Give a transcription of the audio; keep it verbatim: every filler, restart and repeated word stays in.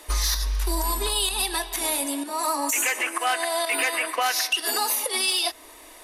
pour oublier ma peine immense. Je veux m'enfuir.